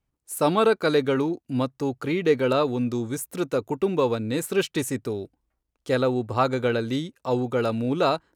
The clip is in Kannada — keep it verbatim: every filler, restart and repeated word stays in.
ಸಮರ ಕಲೆಗಳು ಮತ್ತು ಕ್ರೀಡೆಗಳ ಒಂದು ವಿಸ್ತೃತ ಕುಟುಂಬವನ್ನೇ ಸೃಷ್ಟಿಸಿತು, ಕೆಲವು ಭಾಗಗಳಲ್ಲಿ ಅವುಗಳ ಮೂಲ